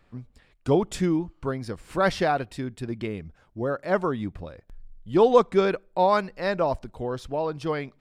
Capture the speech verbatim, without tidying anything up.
Go two brings a fresh attitude to the game wherever you play. You'll look good on and off the course while enjoying